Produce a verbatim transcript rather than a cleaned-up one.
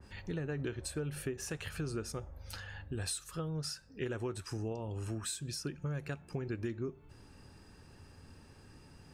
Et la dague de rituel fait sacrifice de sang. La souffrance et la voix du pouvoir. Vous subissez un à quatre points de dégâts.